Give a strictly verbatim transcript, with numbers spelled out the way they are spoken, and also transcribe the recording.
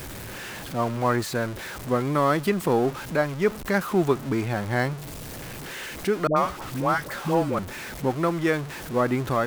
Ông Morrison vẫn nói chính phủ đang giúp các khu vực bị hạn hán. Trước đó, Mark Holman, một nông dân, gọi điện thoại